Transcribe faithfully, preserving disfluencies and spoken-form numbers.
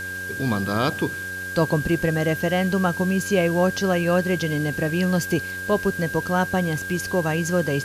u mandatu. Tokom pripreme referenduma komisija je uočila i određene nepravilnosti, poput nepoklapanja spiskova izvoda iz